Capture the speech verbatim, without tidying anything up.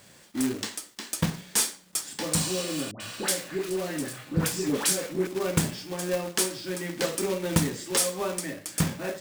Yeah. Спокойно, как и пламя, красиво, как мы пламя, шмалял больше не патронами, словами.